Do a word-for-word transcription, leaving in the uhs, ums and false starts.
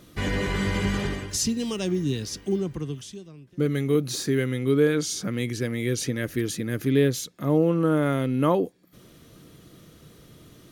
Cine Maravilles, una producció del... Benvinguts i benvingudes, amics i amigues cinèfils, cinèfiles, a un nou